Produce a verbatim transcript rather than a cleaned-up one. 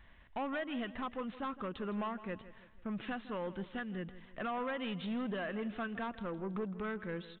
Already had Caponsacco to the market from Fesol descended, and already Giuda and Infangato were good burghers.